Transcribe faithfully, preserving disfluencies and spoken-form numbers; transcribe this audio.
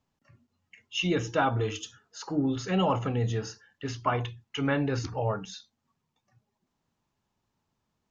She established schools and orphanages despite tremendous odds.